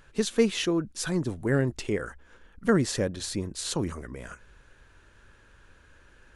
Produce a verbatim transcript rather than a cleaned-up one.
His face showed signs of wear and tear. Very sad to see in so young a man.